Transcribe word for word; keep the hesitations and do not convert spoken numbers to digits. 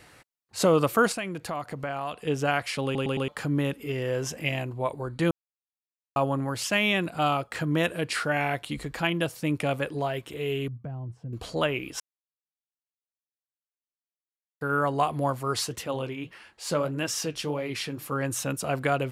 So the first thing to talk about is actually commit is and what we're doing. Uh, when we're saying uh, commit a track, you could kind of think of it like a bounce in place. A lot more versatility. So in this situation, for instance, I've got a